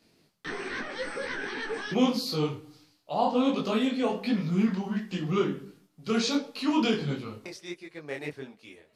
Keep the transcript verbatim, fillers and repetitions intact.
Monster, आप हमें बताइए कि आपकी नई मूवी ट्यूबलाइट दर्शक क्यों देखने जाए? इसलिए क्योंकि मैंने फिल्म की है।